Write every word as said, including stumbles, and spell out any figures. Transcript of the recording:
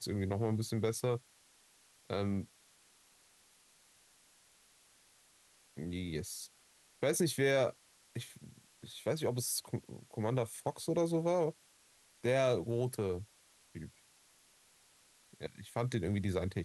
ist irgendwie nochmal ein bisschen besser. Ähm, yes. Ich weiß nicht, wer, ich, ich weiß nicht, ob es Com- Commander Fox oder so war. Der rote Typ. Ja, ich fand den irgendwie designtechnisch